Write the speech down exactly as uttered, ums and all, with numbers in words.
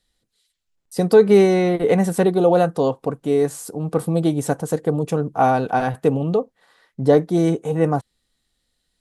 Siento que es necesario que lo huelan todos porque es un perfume que quizás te acerque mucho al, al- a este mundo, ya que es demasiado